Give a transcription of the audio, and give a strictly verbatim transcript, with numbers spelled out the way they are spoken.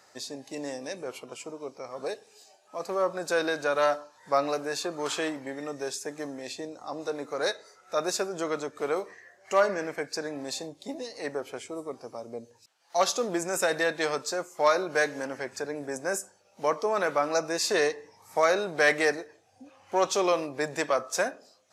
Machine কিনে এনে ব্যবসাটা শুরু করতে হবে। অথবা আপনি চাইলে যারা বাংলাদেশে বসেই বিভিন্ন দেশ থেকে মেশিন আমদানি করে তাদের সাথে যোগাযোগ করেও টয় ম্যানুফ্যাকচারিং মেশিন কিনে এই ব্যবসা শুরু করতে পারবেন। অষ্টম বিজনেস আইডিয়াটি হচ্ছে ফয়েল ব্যাগ ম্যানুফ্যাকচারিং বিজনেস। বর্তমানে বাংলাদেশে ফয়েল ব্যাগের প্রচলন বৃদ্ধি পাচ্ছে।